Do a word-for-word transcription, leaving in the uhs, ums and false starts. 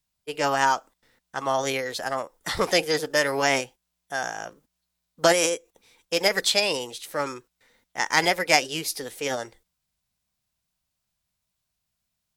you go out, I'm all ears. I don't I don't think there's a better way. Uh, but it it never changed from, I never got used to the feeling.